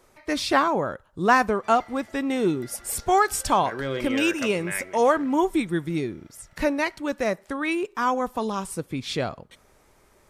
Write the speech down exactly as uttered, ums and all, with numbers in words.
The shower, lather up with the news, sports talk, really comedians, or movie reviews. Connect with that three-hour philosophy show.